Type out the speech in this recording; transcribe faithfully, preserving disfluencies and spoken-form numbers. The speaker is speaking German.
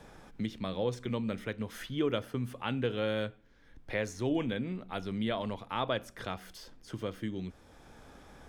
mich mal rausgenommen, dann vielleicht noch vier oder fünf andere Personen, also mir auch noch Arbeitskraft zur Verfügung.